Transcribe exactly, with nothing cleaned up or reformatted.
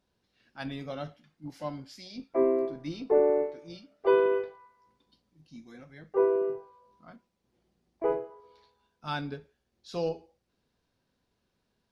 And then you're gonna move from C to D to E. Key going up here, right? And so